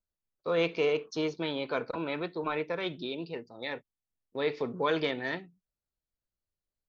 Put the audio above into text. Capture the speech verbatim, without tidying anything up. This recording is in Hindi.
तो एक एक चीज मैं ये करता हूँ, मैं भी तुम्हारी तरह एक गेम खेलता हूँ यार। वो एक फुटबॉल गेम है।